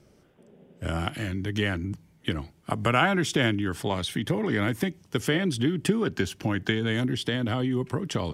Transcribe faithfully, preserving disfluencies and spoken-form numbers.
Uh, and again, you know, uh, but I understand your philosophy totally, and I think the fans do too at this point. They they understand how you approach all